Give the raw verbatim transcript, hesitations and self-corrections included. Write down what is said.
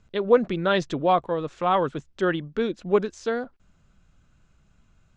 It wouldn't be nice to walk over the flowers with dirty boots, would it, sir?